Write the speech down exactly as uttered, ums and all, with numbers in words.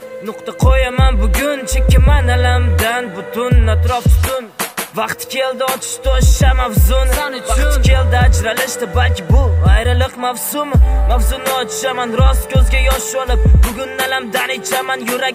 Nuqta qo'yaman bugun chekkaman alamdan butun atrof tutun. Vaqti keldi ochish to'sham mavzun. Vaqti keldi ajralishdi balki bu ayriliq mavsumi. Mavzuni ochaman rost ko'zga yosh olib, bugun alamdan ichaman yurak